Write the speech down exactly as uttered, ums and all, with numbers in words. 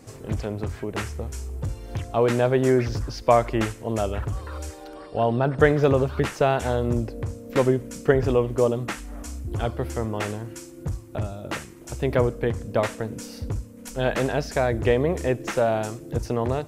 in terms of food and stuff. I would never use Sparky on leather. While Matt brings a lot of pizza and Floppy brings a lot of golem, I prefer minor. Uh, I think I would pick Dark Prince. Uh, in S K Gaming, it's, uh, it's an honor